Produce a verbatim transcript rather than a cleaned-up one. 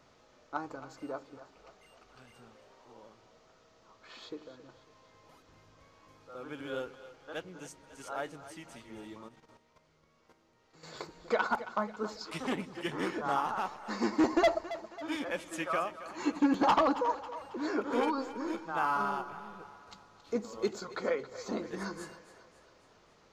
Alter, was geht ab hier? Alter, boah. Shit, Alter. Da wird wieder retten, das, das Item zieht sich wieder jemand. Fuck, das Na. F C K? Lauter? Who's? Na. It's, it's okay.